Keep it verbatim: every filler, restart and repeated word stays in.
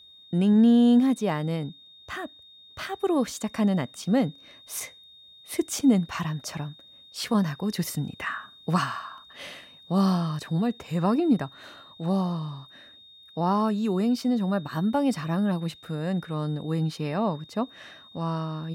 닝닝하지 않은 팝, 팝으로 시작하는 아침은 스, 스치는 바람처럼 시원하고 좋습니다. 와, 와, 정말 대박입니다. 와, 와, 이 오행시는 정말 만방의 자랑을 하고 싶은 그런 오행시예요. 그렇죠? 와,